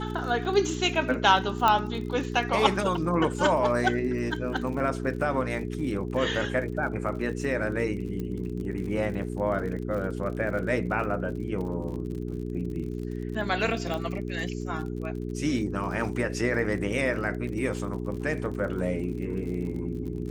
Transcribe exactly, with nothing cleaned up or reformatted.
Ma come ci sei capitato, Fabio, in questa cosa? Eh, no, non lo so, eh, non, non me l'aspettavo neanch'io. Poi, per carità, mi fa piacere, a lei gli, gli riviene fuori le cose della sua terra, lei balla da Dio, quindi... No, ma loro ce l'hanno proprio nel sangue. Sì, no, è un piacere vederla, quindi io sono contento per lei. E...